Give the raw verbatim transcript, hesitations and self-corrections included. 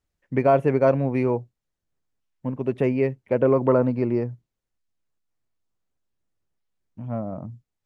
बेकार से बेकार मूवी हो, उनको तो चाहिए कैटलॉग बढ़ाने के लिए। हाँ।